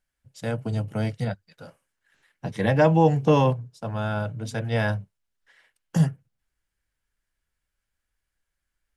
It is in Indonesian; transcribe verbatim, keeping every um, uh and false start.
saya punya proyeknya gitu. Akhirnya gabung tuh sama dosennya.